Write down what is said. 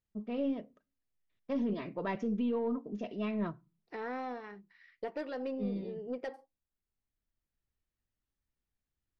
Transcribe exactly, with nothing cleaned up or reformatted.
cái cái hình ảnh của bà trên video nó cũng chạy nhanh rồi. À, là tức là mình Ừ. mình tập